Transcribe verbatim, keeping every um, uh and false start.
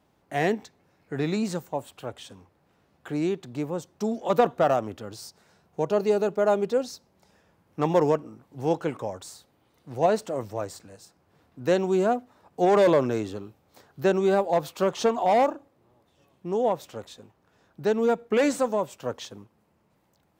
and release of obstruction create give us two other parameters. What are the other parameters? Number one, vocal cords, voiced or voiceless. Then we have oral or nasal. Then we have obstruction or no obstruction. Then we have place of obstruction.